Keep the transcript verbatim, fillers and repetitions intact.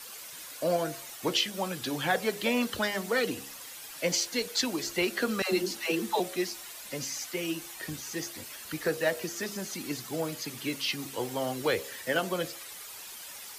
on what you want to do. Have your game plan ready and stick to it. Stay committed, stay focused, and stay consistent, because that consistency is going to get you a long way. And I'm going to